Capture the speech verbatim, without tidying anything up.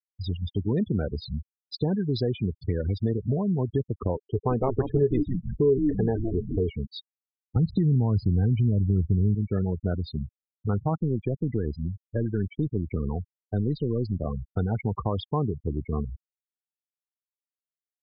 decisions to go into medicine, standardization of care has made it more and more difficult to find opportunities to truly connect with patients. I'm Stephen Morrissey, Managing Editor of the New England Journal of Medicine, and I'm talking with Jeffrey Drazen, Editor-in-Chief of the Journal, and Lisa Rosenbaum, a national correspondent for the Journal.